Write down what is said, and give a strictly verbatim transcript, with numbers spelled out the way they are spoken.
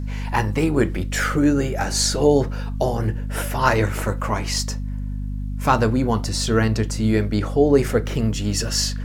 and they would be truly a soul on fire for Christ. Father, we want to surrender to you and be holy for King Jesus.